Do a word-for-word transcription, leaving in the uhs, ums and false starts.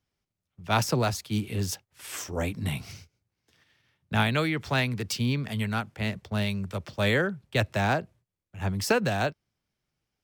Vasilevsky is frightening. Now, I know you're playing the team and you're not pay- playing the player. Get that. But having said that,